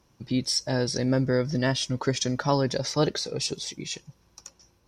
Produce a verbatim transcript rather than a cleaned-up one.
He competes as a member of the National Christian College Athletic Association.